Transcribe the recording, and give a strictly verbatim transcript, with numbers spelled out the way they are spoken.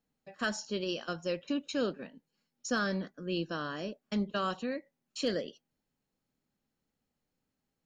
custody of their two children, son Levi and daughter Chili.